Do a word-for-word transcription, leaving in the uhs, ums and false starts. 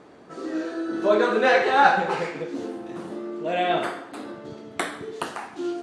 Fucked up the neck, cat! Lay down.